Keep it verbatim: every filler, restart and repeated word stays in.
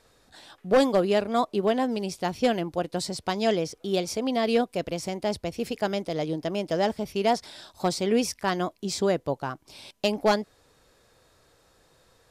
Buen gobierno y buena administración en puertos españoles, y el seminario que presenta específicamente el Ayuntamiento de Algeciras, José Luis Cano y su época. En cuanto